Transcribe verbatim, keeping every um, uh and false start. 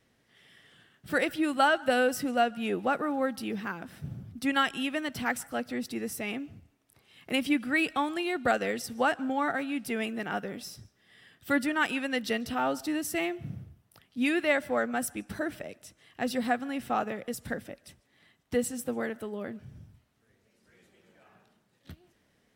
For if you love those who love you, what reward do you have? Do not even the tax collectors do the same? And if you greet only your brothers, what more are you doing than others? For do not even the Gentiles do the same? You, therefore, must be perfect, as your heavenly Father is perfect. This is the word of the Lord.